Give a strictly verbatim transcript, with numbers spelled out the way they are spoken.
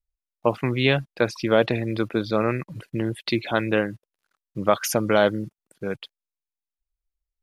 Hoffen wir, dass sie weiterhin so besonnen und vernünftig handeln und wachsam bleiben wird.